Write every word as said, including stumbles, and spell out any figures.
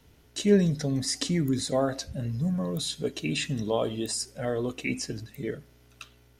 Killington Ski Resort and numerous vacation lodges are located here.